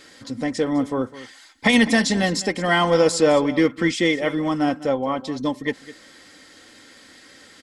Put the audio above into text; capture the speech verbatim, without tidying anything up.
So thanks everyone for paying attention and sticking around with us. Uh, we do appreciate everyone that uh, watches. Don't forget